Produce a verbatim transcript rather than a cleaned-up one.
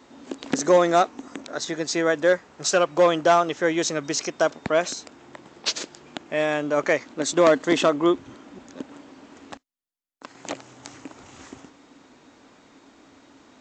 It's going up, as you can see right there, instead of going down if you're using a biscuit type of press. And okay, let's do our three shot group.